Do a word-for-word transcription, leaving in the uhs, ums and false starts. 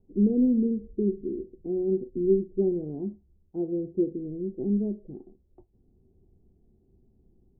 many new species and new genera of amphibians and reptiles.